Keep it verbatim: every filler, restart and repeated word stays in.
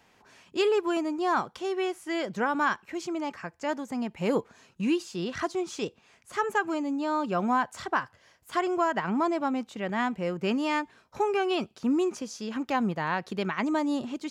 일, 이 부에는요. 케이비에스 드라마 효시민의 각자 도생의 배우 유희씨, 하준씨. 삼, 사 부에는요. 영화 차박, 살인과 낭만의 밤에 출연한 배우 데니안, 홍경인, 김민채씨 함께합니다. 기대 많이 많이 해주시고요.